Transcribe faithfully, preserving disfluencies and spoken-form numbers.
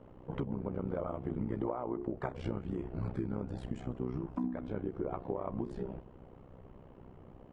Tout le monde connaît Jamdel en pile. Je dois avouer pour quatre janvier. Nous tenons en discussion toujours. C'est quatre janvier que l'accord a abouti.